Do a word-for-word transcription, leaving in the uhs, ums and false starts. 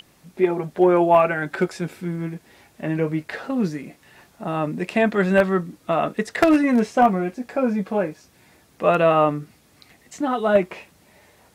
be able to boil water and cook some food, and it'll be cozy. Um, the camper's never, uh, it's cozy in the summer, it's a cozy place, but um, it's not like